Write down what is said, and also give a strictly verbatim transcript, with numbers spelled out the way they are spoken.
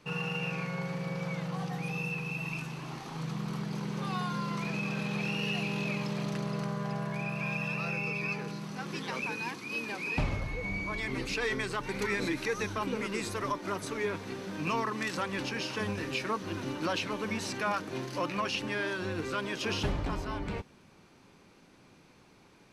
Panie uprzejmie zapytujemy, kiedy pan minister opracuje normy zanieczyszczeń środ dla środowiska odnośnie zanieczyszczeń gazami?